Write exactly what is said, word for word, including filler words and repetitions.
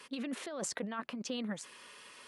Even Phyllis could not contain herself.